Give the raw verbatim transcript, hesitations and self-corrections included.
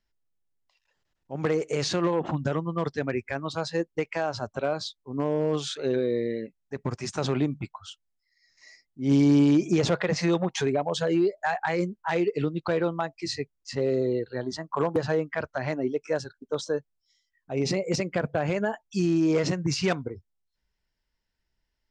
Hombre, eso lo fundaron los norteamericanos hace décadas atrás, unos eh, deportistas olímpicos. Y, y eso ha crecido mucho. Digamos, ahí hay, hay- el único Ironman que se, se realiza en Colombia es ahí en Cartagena, ahí le queda cerquita a usted. Ahí es, en- es en Cartagena y es en diciembre.